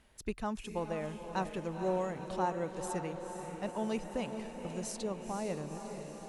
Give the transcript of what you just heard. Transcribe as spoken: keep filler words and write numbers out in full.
Be comfortable there after the roar and clatter of the city, and only think of the still quiet of it.